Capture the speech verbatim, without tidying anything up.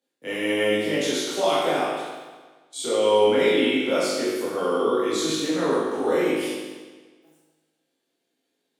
And you can't just clock out. So maybe the best gift for her is just give her a break.